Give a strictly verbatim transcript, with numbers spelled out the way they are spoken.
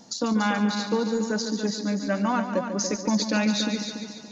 somarmos todas as sugestões da nota, você constrói um